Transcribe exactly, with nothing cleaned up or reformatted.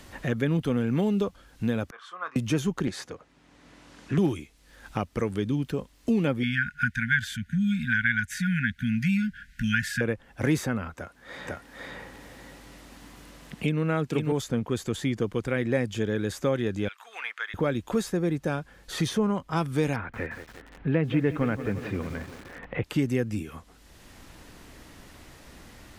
È venuto nel mondo nella persona di Gesù Cristo. Lui ha provveduto una via attraverso cui la relazione con Dio può essere risanata. In un altro in posto in questo sito potrai leggere le storie di alcuni per i quali queste verità si sono avverate. Leggile con attenzione e chiedi a Dio